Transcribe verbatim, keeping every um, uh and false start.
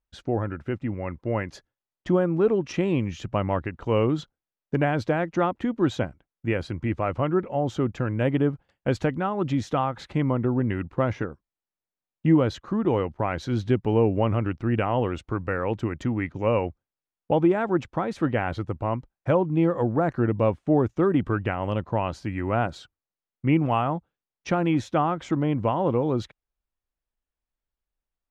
four hundred fifty-one points, to end little changed by market close. The Nasdaq dropped two percent. The S and P five hundred also turned negative as technology stocks came under renewed pressure. U S crude oil prices dipped below one hundred three dollars per barrel to a two-week low, while the average price for gas at the pump held near a record above four dollars and thirty cents per gallon across the U S. Meanwhile, Chinese stocks remained volatile as